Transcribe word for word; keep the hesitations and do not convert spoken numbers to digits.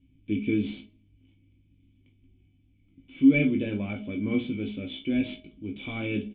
because through everyday life, like most of us are stressed, we're tired,